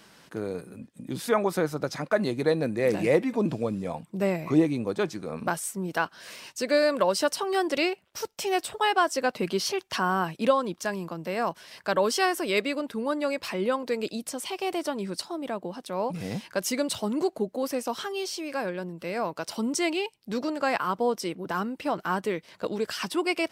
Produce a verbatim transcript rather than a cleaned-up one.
그 뉴스연구소에서도 잠깐 얘기를 했는데 네. 예비군 동원령 네. 그 얘기인 거죠 지금. 맞습니다. 지금 러시아 청년들이 푸틴의 총알바지가 되기 싫다 이런 입장인 건데요. 그러니까 러시아에서 예비군 동원령이 발령된 게 이 차 세계대전 이후 처음이라고 하죠. 네. 그러니까 지금 전국 곳곳에서 항의 시위가 열렸는데요. 그러니까 전쟁이 누군가의 아버지, 뭐 남편, 아들, 그러니까 우리 가족에게